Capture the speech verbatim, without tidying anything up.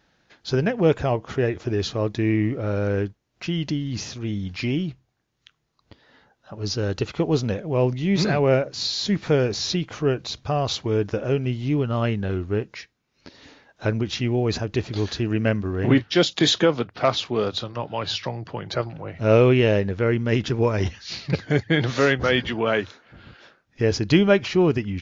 So the network I'll create for this, I'll do uh, G D three G. That was uh, difficult, wasn't it? Well, use mm. our super secret password that only you and I know, Rich, and which you always have difficulty remembering. We've just discovered passwords are not my strong point, haven't we? Oh, yeah, in a very major way. In a very major way. Yeah, so do make sure that you